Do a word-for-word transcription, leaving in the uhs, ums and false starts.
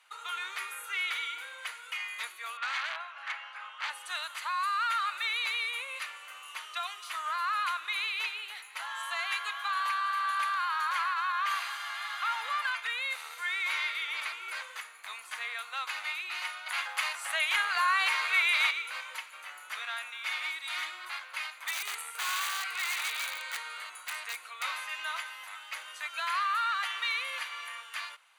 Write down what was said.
blue sea. If your love has to tie me, don't try me. Say goodbye. I wanna be free. Don't say you love me. Say you like me. When I need you beside me, stay close enough to guide me.